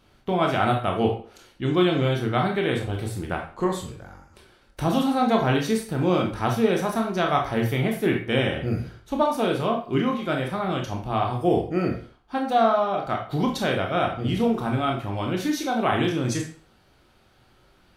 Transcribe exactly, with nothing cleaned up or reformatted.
활동하지 않았다고 윤건영 의원실과 한겨레에서 밝혔습니다. 그렇습니다. 다수 사상자 관리 시스템은 다수의 사상자가 발생했을 때 음. 소방서에서 의료기관의 상황을 전파하고 음. 환자가 구급차에다가 음. 이송 가능한 병원을 실시간으로 알려주는 시스템.